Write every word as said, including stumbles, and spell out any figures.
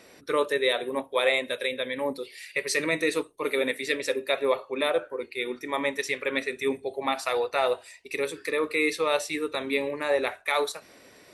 trote de algunos cuarenta, treinta minutos, especialmente eso porque beneficia mi salud cardiovascular, porque últimamente siempre me he sentido un poco más agotado y creo, creo que eso ha sido también una de las causas